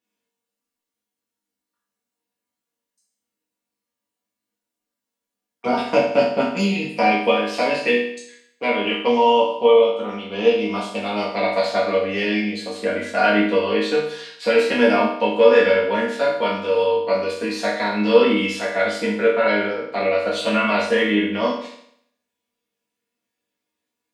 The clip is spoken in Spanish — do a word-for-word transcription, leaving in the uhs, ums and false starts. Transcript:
Tal cual, ¿sabes qué? Claro, yo como juego a otro nivel y más que nada para pasarlo bien y socializar y todo eso, sabes que me da un poco de vergüenza cuando, cuando estoy sacando y sacar siempre para, el- para la persona más débil, ¿no?